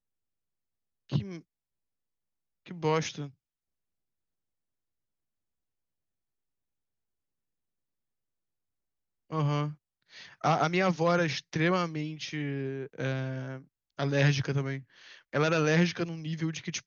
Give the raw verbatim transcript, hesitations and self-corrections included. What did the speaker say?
Que, que bosta. Aham. A, a minha avó era extremamente é, alérgica também. Ela era alérgica num nível de que, tipo,